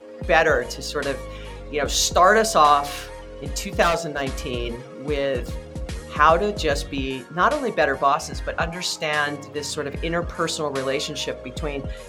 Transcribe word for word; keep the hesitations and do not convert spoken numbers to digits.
better to sort of, you know, start us off in two thousand nineteen with how to just be not only better bosses, but understand this sort of interpersonal relationship between